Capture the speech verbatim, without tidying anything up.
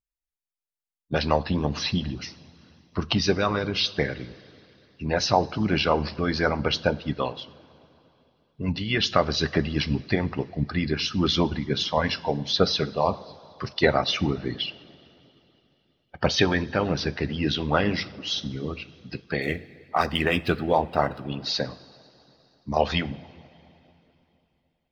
Mas não tinham filhos, porque Isabel era estéril, e nessa altura já os dois eram bastante idosos. Um dia estava Zacarias no templo a cumprir as suas obrigações como sacerdote, porque era a sua vez. Apareceu então a Zacarias um anjo do Senhor, de pé, à direita do altar do incenso. Mal viu-me.